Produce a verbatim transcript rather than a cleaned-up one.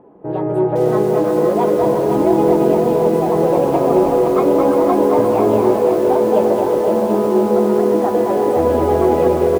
Y antes de